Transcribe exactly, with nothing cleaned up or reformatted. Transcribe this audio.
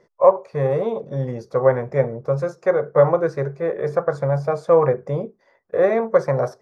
Ok, listo, bueno, entiendo. Entonces, que podemos decir que esta persona está sobre ti, eh, pues en las